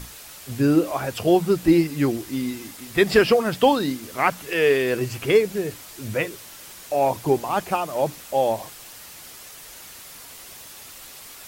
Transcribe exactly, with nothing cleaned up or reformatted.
ved at have truffet det jo i, i den situation, han stod i, ret øh, risikable valg, og gå meget klart op og